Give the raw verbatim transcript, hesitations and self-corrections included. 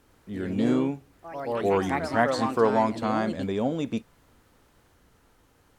you're new, or, or you've been practicing for a long time, and they only be